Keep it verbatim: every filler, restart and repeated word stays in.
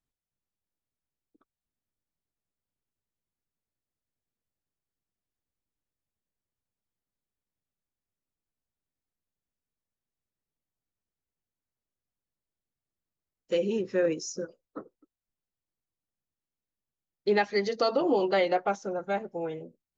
Terrível isso. E na frente de todo mundo ainda passando a vergonha.